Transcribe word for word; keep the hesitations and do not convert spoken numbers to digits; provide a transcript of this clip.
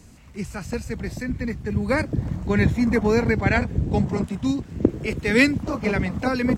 es hacerse presente en este lugar con el fin de poder reparar con prontitud este evento que lamentablemente